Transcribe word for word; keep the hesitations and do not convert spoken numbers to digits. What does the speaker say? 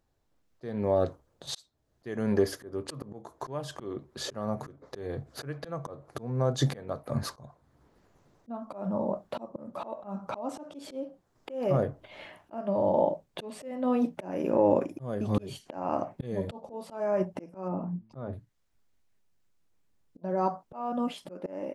てんのは知ってるんですけど、ちょっと僕詳しく知らなくって、それってなんかどんな事件だったんですか？なんかあの多分かあ川崎市で、はい、あの女性の遺体を遺棄した元交際相手が、はい、ラッパーの人で、